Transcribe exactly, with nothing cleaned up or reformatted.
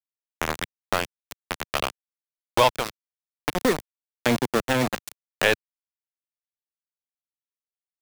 Welcome. Thank you for coming.